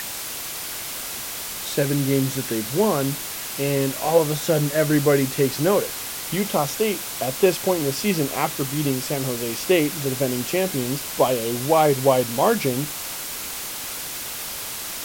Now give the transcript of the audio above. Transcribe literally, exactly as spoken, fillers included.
seven games that they've won, and all of a sudden everybody takes notice. Utah State, at this point in the season, after beating San Jose State, the defending champions, by a wide, wide margin,